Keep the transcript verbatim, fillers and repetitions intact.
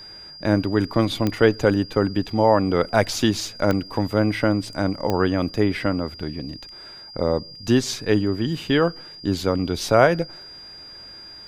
And we'll concentrate a little bit more on the axis and conventions and orientation of the unit. Uh, this A U V here is on the side.